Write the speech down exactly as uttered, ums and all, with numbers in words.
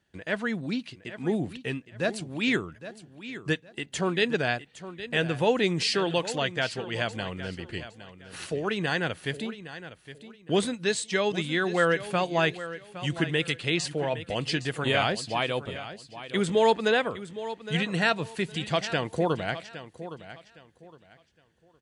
And every week it every moved, week, and that's moved. weird. That's weird. That it turned into that, it turned into and that. the voting sure the looks voting like that's sure what we have now like in M V P. forty-nine out of fifty? forty-nine out of fifty? Wasn't this, Joe, Wasn't the year where it felt like you could make a case for a bunch of different yeah, guys? Wide open. It was more open than ever. You didn't have a fifty-touchdown quarterback.